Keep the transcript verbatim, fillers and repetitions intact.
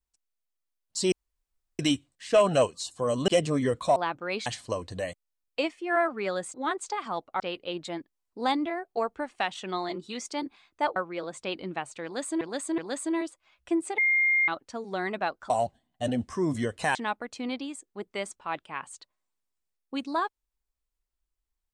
See the show notes for a schedule your call collaboration cash flow today. If you're a realist wants to help our estate agent, lender, or professional in Houston that are real estate investor listener listener listeners, consider out to learn about call and improve your cash opportunities with this podcast. We'd love